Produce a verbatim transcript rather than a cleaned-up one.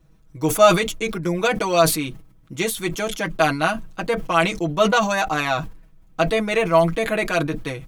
ਗੁਫ਼ਾ ਵਿੱਚ ਇੱਕ ਡੂੰਘਾ ਟੋਆ ਸੀ ਜਿਸ ਵਿੱਚੋਂ ਚੱਟਾਨਾਂ ਅਤੇ ਪਾਣੀ ਉਬਲਦਾ ਹੋਇਆ ਆਇਆ ਅਤੇ ਮੇਰੇ ਰੌਂਗਟੇ ਖੜ੍ਹੇ ਕਰ ਦਿੱਤੇ।